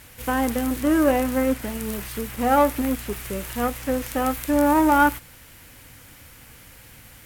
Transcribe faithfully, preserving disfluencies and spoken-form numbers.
If I don't do everything that she tells me, she still helps herself to a lot.